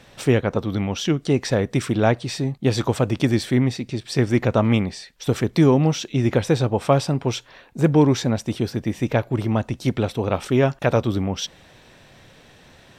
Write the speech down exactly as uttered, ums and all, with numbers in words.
Βία κατά του δημοσίου και εξαετή φυλάκιση για συκοφαντική δυσφήμιση και ψευδή καταμήνυση. Στο εφετείο όμως, οι δικαστές αποφάσισαν πως δεν μπορούσε να στοιχειοθετηθεί κακουργηματική πλαστογραφία κατά του δημοσίου.